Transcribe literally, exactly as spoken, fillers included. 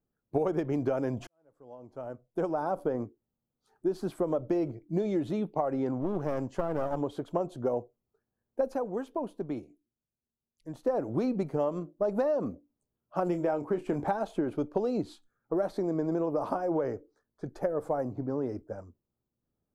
Boy, they've been done in China for a long time. They're laughing. This is from a big New Year's Eve party in Wuhan, China, almost six months ago. That's how we're supposed to be. Instead, we become like them, hunting down Christian pastors with police, arresting them in the middle of the highway to terrify and humiliate them.